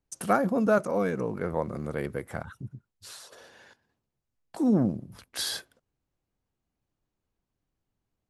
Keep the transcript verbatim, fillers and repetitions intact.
dreihundert Euro gewonnen, Rebecca. Gut.